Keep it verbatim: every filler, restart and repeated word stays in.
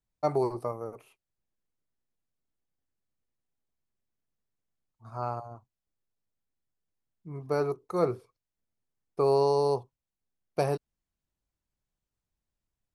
मैं बोलता हूँ फिर। हाँ, बिल्कुल। तो पहले